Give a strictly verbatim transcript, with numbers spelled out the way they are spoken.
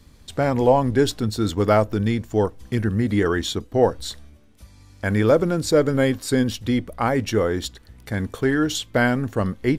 span long distances without the need for intermediary supports. An eleven and seven eighths inch deep I-joist can clear span from eight